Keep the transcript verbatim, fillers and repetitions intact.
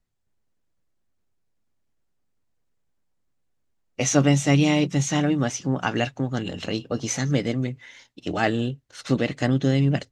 Eso pensaría, pensaba lo mismo, así como hablar como con el rey, o quizás meterme igual súper canuto de mi parte.